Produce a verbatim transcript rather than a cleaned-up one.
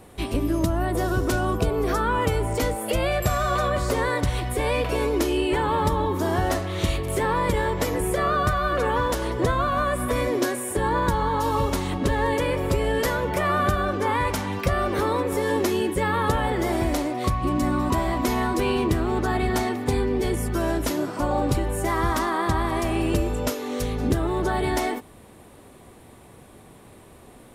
In the words of a broken heart, it's just emotion taking me over. Tied up in sorrow, lost in my soul. But if you don't come back, come home to me, darling. You know that there'll be nobody left in this world to hold you tight. Nobody left.